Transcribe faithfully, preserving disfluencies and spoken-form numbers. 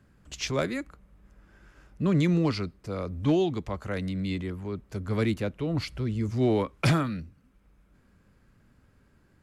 Человек, ну, не может долго, по крайней мере, вот говорить о том, что его